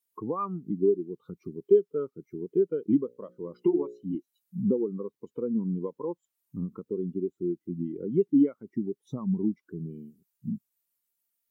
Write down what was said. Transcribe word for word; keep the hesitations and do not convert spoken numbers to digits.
к вам и говорю, вот хочу вот это, хочу вот это, либо спрашиваю, а что у вас есть? Довольно распространенный вопрос, который интересует людей. А если я хочу вот сам ручками